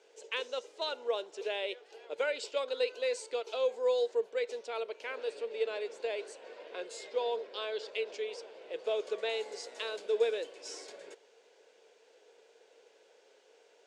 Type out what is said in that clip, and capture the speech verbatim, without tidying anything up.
And the fun run today. A very strong elite list got overall from Britain, Tyler McCandless from the United States, and strong Irish entries in both the men's and the women's.